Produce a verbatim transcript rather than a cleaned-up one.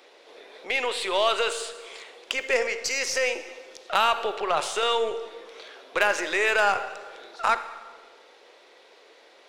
minuciosas que permitissem à população brasileira a